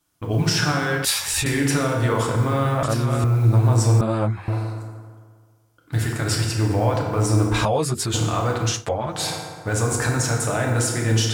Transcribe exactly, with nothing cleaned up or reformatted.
Umschaltfilter, wie auch immer, dann nochmal so eine, mir fehlt gerade das richtige Wort, aber so eine Pause zwischen Arbeit und Sport, weil sonst kann es halt sein, dass wir den